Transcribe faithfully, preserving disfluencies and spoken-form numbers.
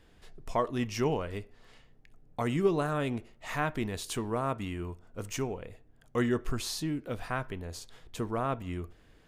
partly joy, are you allowing happiness to rob you of joy, or your pursuit of happiness to rob you